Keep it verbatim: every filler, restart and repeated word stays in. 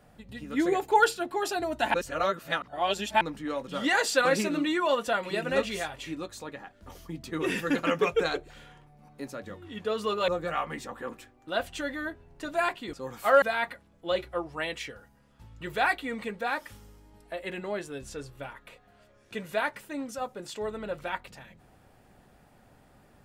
You, like of course, of course, I know what the hatch. Listen, I found. I was just handing them to you all the time. Yes, and but I send them to you all the time. We have an looks, edgy hatch. He looks like a hat. Oh, we do. I forgot about that. Inside joke. He does look like. Look at me, so cute. Left trigger to vacuum. Sort of. Or vac like a rancher. Your vacuum can vac. It annoys that it says vac. Can vac things up and store them in a vac tank.